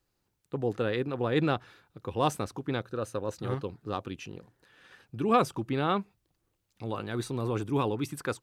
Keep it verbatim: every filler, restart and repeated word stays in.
To bol teda jedna, bola jedna ako hlasná skupina, ktorá sa vlastne Aha. o tom zápričinila. Druhá skupina, ja by som nazval, že druhá lobistická